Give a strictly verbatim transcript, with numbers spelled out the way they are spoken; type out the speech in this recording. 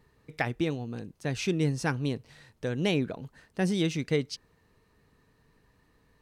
改变我们在训练上面的内容，但是也许可以